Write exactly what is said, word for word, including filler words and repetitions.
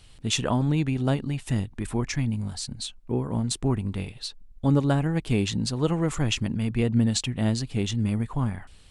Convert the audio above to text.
They should only be lightly fed before training lessons or on sporting days. On the latter occasions, a little refreshment may be administered as occasion may require.